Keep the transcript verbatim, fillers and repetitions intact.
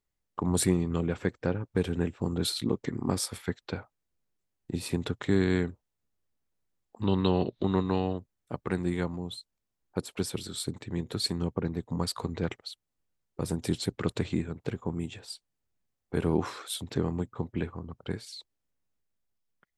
como si no le afectara, pero en el fondo eso es lo que más afecta. Y siento que uno no, uno no aprende, digamos, a expresar sus sentimientos, sino aprende cómo a esconderlos, a sentirse protegido, entre comillas. Pero uf, es un tema muy complejo, ¿no crees?